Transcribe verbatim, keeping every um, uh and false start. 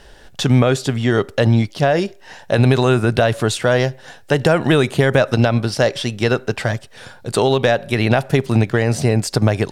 to most of Europe and U K, and the middle of the day for Australia. They don't really care about the numbers they actually get at the track. It's all about getting enough people in the grandstands to make it